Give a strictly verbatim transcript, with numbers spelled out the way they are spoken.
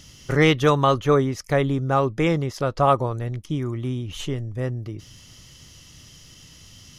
Reĝo malĝojis kaj li malbenis la tagon, en kiu li ŝin vendis.